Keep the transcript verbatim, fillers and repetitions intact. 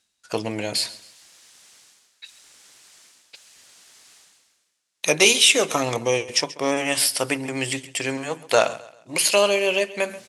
Sıkıldım biraz. Ya değişiyor kanka, böyle çok böyle stabil bir müzik türüm yok da bu sıralar öyle rap map